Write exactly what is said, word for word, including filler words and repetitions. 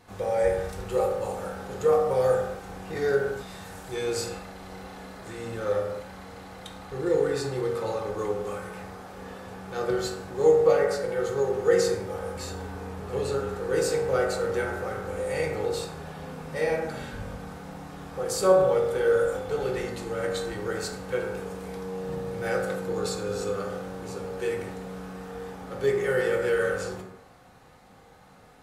by the drop bar. The drop bar here is the, uh, the real reason you would call it a road bike. Now there's road bikes and there's road racing bikes. Those are, the racing bikes are identified by angles and by somewhat their ability to actually race competitively. And that, of course, is, uh, is a big, a big area there.